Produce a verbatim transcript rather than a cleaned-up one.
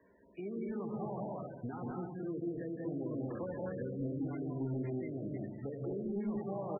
In your heart, not through the state of the prayer, but in your heart,